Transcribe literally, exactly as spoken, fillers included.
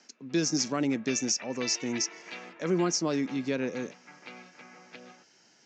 business, running a business, all those things. Every once in a while, you, you get a, a